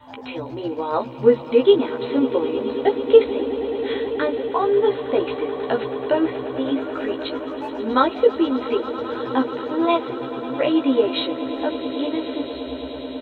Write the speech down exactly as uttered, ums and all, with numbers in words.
Till meanwhile was digging out some volumes of Gissing, and on the faces of both these creatures might have been seen a pleasant radiation of innocence.